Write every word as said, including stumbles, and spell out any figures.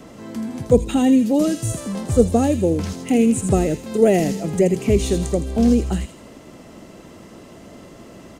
For Piney Woods, survival hangs by a thread of dedication from only a